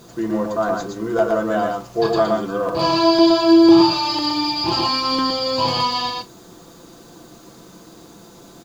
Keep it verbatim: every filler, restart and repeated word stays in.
three more times. So we move that run down four times in a row.